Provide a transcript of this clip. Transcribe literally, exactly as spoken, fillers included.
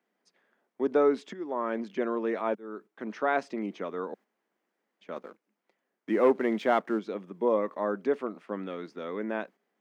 with those two lines generally either contrasting each other or each other. The opening chapters of the book are different from those, though, in that